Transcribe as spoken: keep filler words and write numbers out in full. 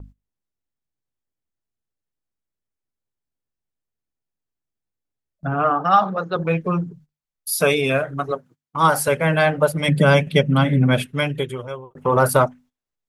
हाँ हाँ, मतलब बिल्कुल सही है मतलब। हाँ, सेकंड हैंड बस में क्या है कि अपना इन्वेस्टमेंट जो है वो थोड़ा सा